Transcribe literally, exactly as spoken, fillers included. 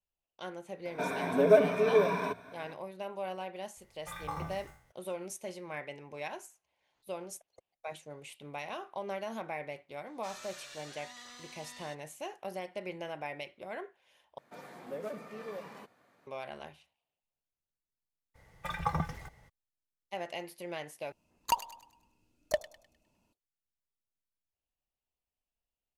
Anlatabilirim istersen Neden? biraz da. Yani o yüzden bu aralar biraz stresliyim. Bir de zorunlu stajım var benim bu yaz. Zorunlu staja başvurmuştum bayağı. Onlardan haber bekliyorum. Bu hafta açıklanacak birkaç tanesi. Özellikle birinden haber bekliyorum bu aralar. Evet, endüstri mühendisliği